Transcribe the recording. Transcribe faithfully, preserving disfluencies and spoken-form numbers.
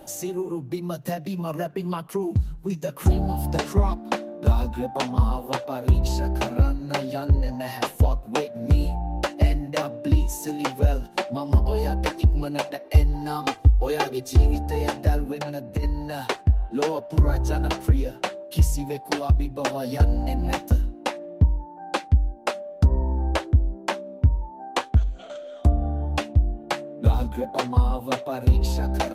Siguro be matabi, ma-rapping my crew. We the cream of the crop. Lagre pa mahaba pa rin sa karanayan. And I have fought with me and I bleed silly well. Mama oya tatikman at the end nam. Oya gijingita ya dalwe na na din na. Loa pura jana priya. Kisi ve kulabi bawayan ne meta. Lagre pa mahaba pa rin sa karanayan.